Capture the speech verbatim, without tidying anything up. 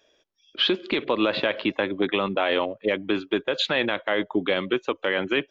Wszystkie podlasiaki tak wyglądają, jakby zbytecznej na karku gęby co prędzej